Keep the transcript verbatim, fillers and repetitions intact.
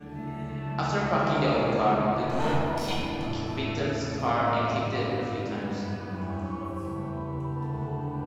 After parking the old car, the groom kicked Victor's car and kicked it a few times.